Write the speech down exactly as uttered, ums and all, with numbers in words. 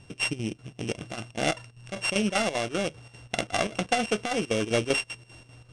he, again, uh, same dialogue, really. I'm, I'm kind of surprised, though, that I just,